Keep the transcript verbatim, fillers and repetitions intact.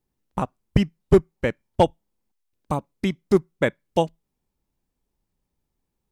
パッピップッペッポッパッピップッペッポッ